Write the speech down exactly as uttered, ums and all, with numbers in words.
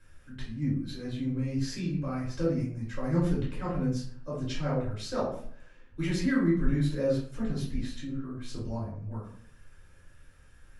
to use, as you may see by studying the triumphant countenance of the child herself, which is here reproduced as frontispiece to her sublime work.